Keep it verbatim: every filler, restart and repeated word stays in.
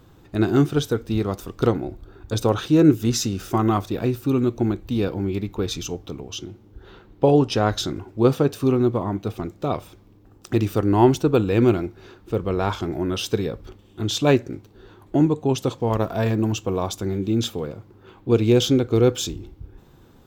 en 'n infrastruktuur wat verkrummel, is daar geen visie vanaf die uitvoerende komitee om hierdie kwessies op te los nie. Paul Jackson, hoofuitvoerende beampte van T A F, het die vernaamste belemmering vir belegging onderstreep, insluitend onbekostigbare eiendomsbelasting en diensfooie, oorheersende korrupsie,